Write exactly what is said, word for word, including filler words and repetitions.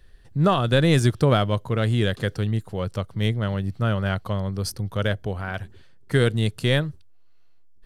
Na, de nézzük tovább akkor a híreket, hogy mik voltak még, mert hogy itt nagyon elkanadoztunk a repohár környékén.